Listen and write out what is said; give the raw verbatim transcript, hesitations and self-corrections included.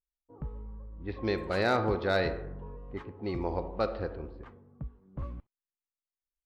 जिसमें बयां हो जाए कि कितनी मोहब्बत है तुमसे।